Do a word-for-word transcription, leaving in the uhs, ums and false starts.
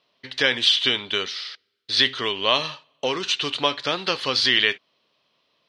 zikirden üstündür. Zikrullah, oruç tutmaktan da fazilet.